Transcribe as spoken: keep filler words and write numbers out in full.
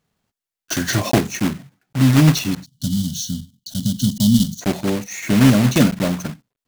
直至后续，李英奇等老师才在这方面符合巡洋舰的标准。